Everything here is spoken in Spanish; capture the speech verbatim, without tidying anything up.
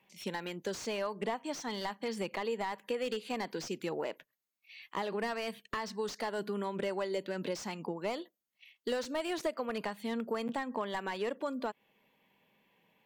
posicionamiento S E O gracias a enlaces de calidad que dirigen a tu sitio web. ¿Alguna vez has buscado tu nombre o el de tu empresa en Google? Los medios de comunicación cuentan con la mayor puntuación